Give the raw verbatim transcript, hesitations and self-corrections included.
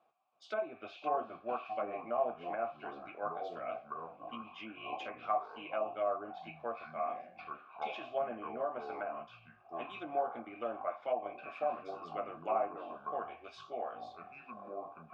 Study of the scores of works by acknowledged masters of the orchestra, for example Tchaikovsky, Elgar, Rimsky-Korsakov, teaches one an enormous amount, and even more can be learned by following performances, whether live or recorded, with scores.